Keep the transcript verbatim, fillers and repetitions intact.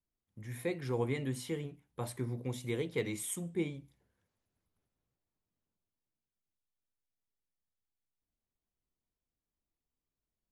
Du fait que je revienne de Syrie, parce que vous considérez qu'il y a des sous-pays.